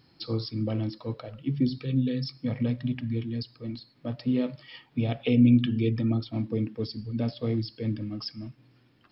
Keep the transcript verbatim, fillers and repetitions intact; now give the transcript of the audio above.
source in balance scorecard. If you spend less, you are likely to get less points. But here we are aiming to get the maximum point possible. That's why we spend the maximum.